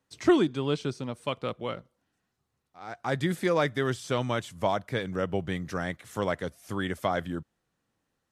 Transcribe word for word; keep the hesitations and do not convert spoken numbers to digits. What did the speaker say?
It's truly delicious in a fucked up way. I, I do feel like there was so much vodka and Red Bull being drank for like a three to five year